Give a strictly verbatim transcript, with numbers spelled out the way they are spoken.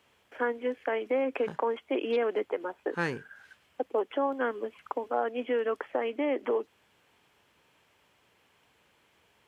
さんじゅっさいで結婚して家を出てます、はい、あと長男息子がにじゅうろくさいで同